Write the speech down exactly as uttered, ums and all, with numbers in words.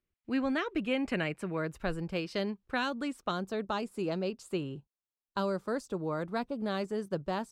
We will now begin tonight's awards presentation, proudly sponsored by C M H C. Our first award recognizes the best